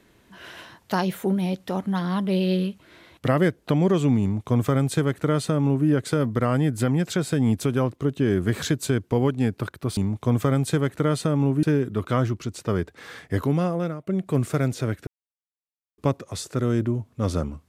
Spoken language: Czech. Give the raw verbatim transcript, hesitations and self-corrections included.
Tajfuny, tornády. Právě tomu rozumím. Konferenci, ve které se mluví, jak se bránit zemětřesení, co dělat proti vichřici, povodni, tak to s ním. Konferenci, ve které se mluví, si dokážu představit. Jakou má ale náplň konference, ve které dopad asteroidu na Zem?